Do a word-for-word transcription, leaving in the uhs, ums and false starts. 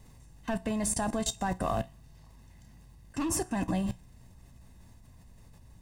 have been established by God. Consequently,